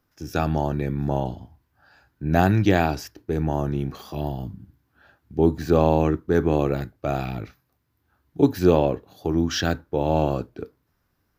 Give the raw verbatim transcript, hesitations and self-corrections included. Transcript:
زمان ما، ننگ است بمانیم خام. بگذار ببارد برف، بگذار خروشد باد.